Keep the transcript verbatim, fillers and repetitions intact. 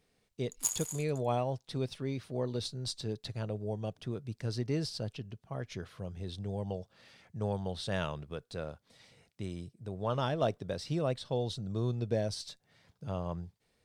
It took me a while, two or three, four listens to, to kind of warm up to it because it is such a departure from his normal normal sound. But uh, the the one I like the best, he likes Holes in the Moon the best. Um,